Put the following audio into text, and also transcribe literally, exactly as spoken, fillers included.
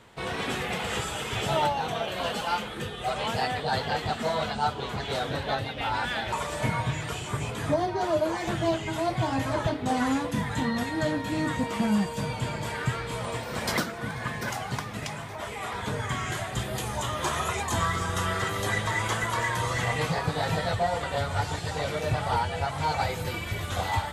แต่ใหญ่ใช้จัมโบ้นะครับเป็นคนเดียวเพื่อนกันมาเพื่อนก็เลยให้ทุกคนมาจ่ายรถจักรยานสามร้อยยี่สิบบาทอันนี้แข่งใหญ่ใช้จัมโบ้เหมือนเดิมครับเป็นคนเดียวเพื่อนกันมานะครับห้าใบสี่